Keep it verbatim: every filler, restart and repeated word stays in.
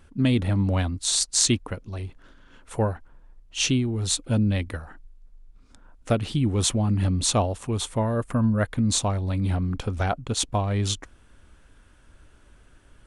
made him wince secretly, for she was a nigger. That he was one himself was far from reconciling him to that despised